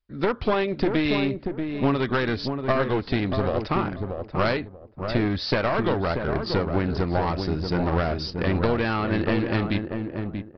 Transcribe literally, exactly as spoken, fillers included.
they're playing to, they're be, playing to be one of the greatest of the Argo greatest teams Argo of all time, of all time right? right? To set Argo to records set Argo of wins and losses and the rest, and, and go down and, and, and be... And, and be